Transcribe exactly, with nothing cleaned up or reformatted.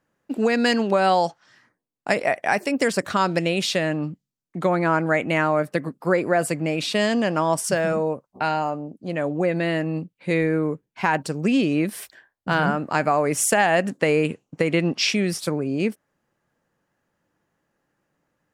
Women will, I, I think there's a combination going on right now of the Great Resignation and also, mm-hmm. um, you know, women who had to leave. Mm-hmm. Um, I've always said they they didn't choose to leave.